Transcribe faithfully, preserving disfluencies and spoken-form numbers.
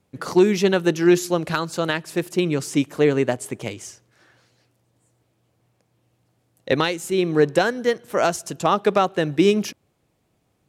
conclusion of the Jerusalem Council in Acts fifteen, you'll see clearly that's the case. It might seem redundant for us to talk about them being true,